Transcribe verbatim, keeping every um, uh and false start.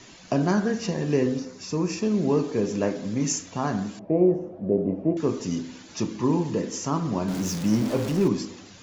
Another challenge social workers like Miss Tan face the difficulty to prove that someone is being abused.